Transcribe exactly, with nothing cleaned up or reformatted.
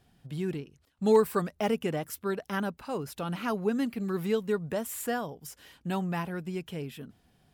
Beauty. More from etiquette expert Anna Post on how women can reveal their best selves, no matter the occasion.